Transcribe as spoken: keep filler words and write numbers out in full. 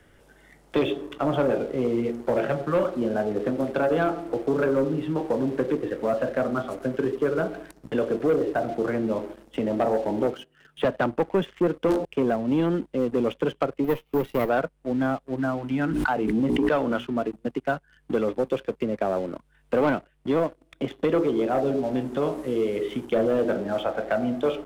Entonces, vamos a ver, eh, por ejemplo, y en la dirección contraria ocurre lo mismo con un P P que se puede acercar más al centro izquierda de lo que puede estar ocurriendo, sin embargo, con Vox. O sea, tampoco es cierto que la unión eh, de los tres partidos fuese a dar una, una unión aritmética, una suma aritmética de los votos que obtiene cada uno. Pero bueno, yo espero que llegado el momento eh, sí que haya determinados acercamientos